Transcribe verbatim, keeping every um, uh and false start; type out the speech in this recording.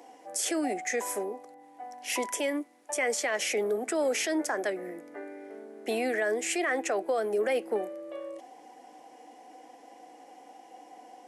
秋雨之福，是天降下使农作生长的雨，比喻人虽然走过流泪谷，